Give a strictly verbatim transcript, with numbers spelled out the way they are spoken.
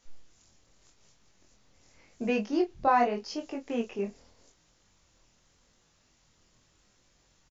Беги, паря, чики-пики.